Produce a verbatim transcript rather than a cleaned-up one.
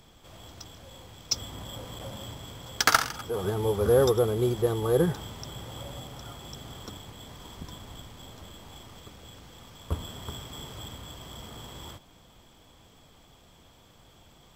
Throw them over there, we're going to need them later.